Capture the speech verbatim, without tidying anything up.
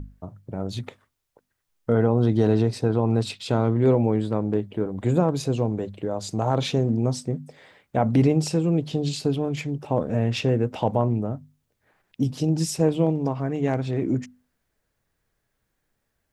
birazcık. Öyle olunca gelecek sezon ne çıkacağını biliyorum, o yüzden bekliyorum. Güzel bir sezon bekliyor aslında. Her şey nasıl diyeyim? Ya birinci sezon, ikinci sezon şimdi ta, e, şeyde tabanda. İkinci sezonda hani gerçekten